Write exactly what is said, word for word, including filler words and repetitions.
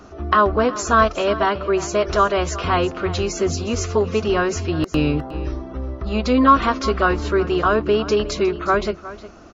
Our website airbag reset dot S K produces useful videos for you. You do not have to go through the O B D two protocol.